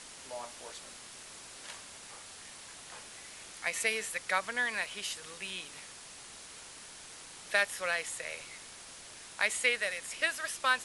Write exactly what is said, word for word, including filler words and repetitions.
law enforcement. I say he's the governor and that he should lead. That's what I say. I say that it's his responsibility